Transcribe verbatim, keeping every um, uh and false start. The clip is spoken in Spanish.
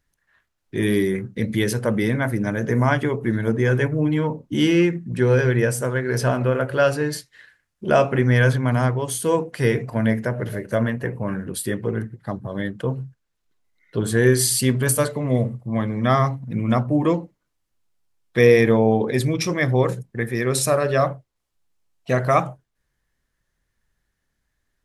Eh, empieza también a finales de mayo, primeros días de junio y yo debería estar regresando a las clases la primera semana de agosto que conecta perfectamente con los tiempos del campamento. Entonces siempre estás como, como en una, en un apuro, pero es mucho mejor, prefiero estar allá que acá.